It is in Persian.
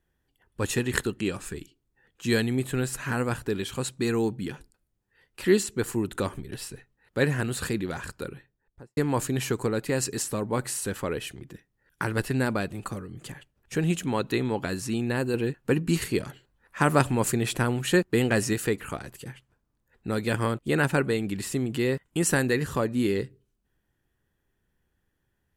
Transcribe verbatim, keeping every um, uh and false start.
با چه ریخت و قیافه‌ای. جیانی میتونست هر وقت دلش خواست بره و بیاد. کریس به فرودگاه میرسه ولی هنوز خیلی وقت داره. پس یه مافین شکلاتی از استارباکس سفارش میده. البته نباید این کارو میکرد چون هیچ ماده مغذی نداره، ولی بی خیال. هر وقت مافینش تموم شه به این قضیه فکر خواهد کرد. ناگهان یه نفر به انگلیسی میگه این صندلی خالیه.